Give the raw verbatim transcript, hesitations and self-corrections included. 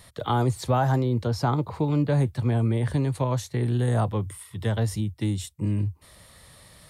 eins zwei habe ich interessant gefunden, hätte ich mir mehr vorstellen können, aber auf dieser Seite ist dann